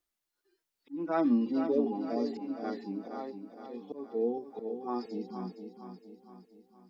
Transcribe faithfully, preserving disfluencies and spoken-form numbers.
點解唔見咗黃大仙啊？點解開嗰個巴士站？